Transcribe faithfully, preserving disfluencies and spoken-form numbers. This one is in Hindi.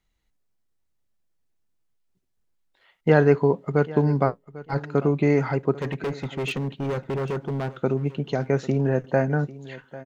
यार देखो, अगर तुम बा, बात करोगे हाइपोथेटिकल सिचुएशन की, या फिर अगर तुम बात करोगे कि क्या क्या सीन रहता है ना,